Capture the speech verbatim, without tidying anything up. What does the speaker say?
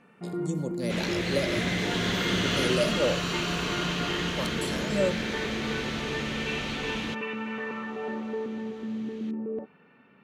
như một ngày đại lễ, một ngày lễ hội hoặc khá hơn.